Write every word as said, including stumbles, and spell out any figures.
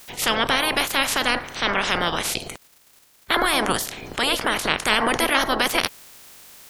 شما برای بهتر شدن همراه ما باشید. اما امروز با یک مطلب در مورد روابط